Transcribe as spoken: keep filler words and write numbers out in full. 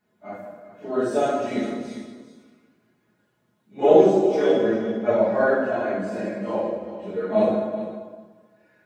for his son Jesus. Most children have a hard time saying no to their mother.